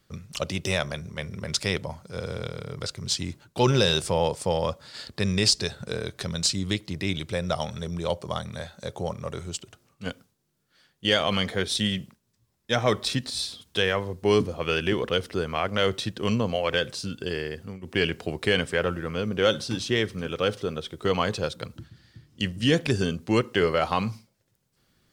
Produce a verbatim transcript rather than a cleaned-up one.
Og det er der, man, man, man skaber, øh, hvad skal man sige, grundlaget for, for den næste, øh, kan man sige, vigtige del i planteavlen, nemlig opbevaringen af, af korn, når det er høstet. Ja. ja, og man kan jo sige, jeg har jo tit, da jeg både har været elev og driftleder i marken, har jeg jo tit undret mig over, at det altid, øh, nu bliver jeg lidt provokerende for jer, der lytter med, men det er jo altid chefen eller driftlederen, der skal køre mig i taskerne. I virkeligheden burde det jo være ham,